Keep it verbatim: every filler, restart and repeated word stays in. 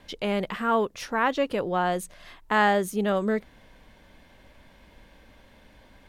and how tragic it was as, you know, Mercury